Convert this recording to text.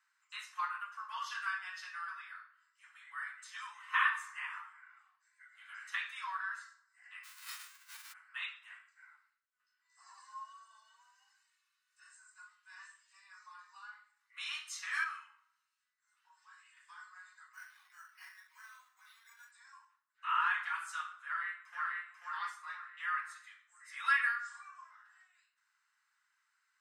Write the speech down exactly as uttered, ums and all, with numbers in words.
It's part of the promotion I mentioned earlier. You'll be wearing two hats now. You're going to take the orders and make them. Oh, this is the best day of my life. Me too. But wait, if I'm running the regular and the grill, what are you going to do? I got some very important, important errands to do. See you later.